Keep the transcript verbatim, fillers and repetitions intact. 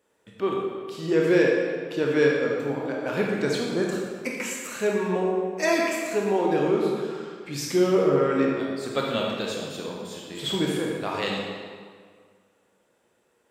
peu, qui avait, qui avait pour la, la réputation d'être extrêmement, extrêmement onéreuse, puisque euh, les... C'est pas qu'une réputation, c'est vraiment... Ce sont des faits. La réalité.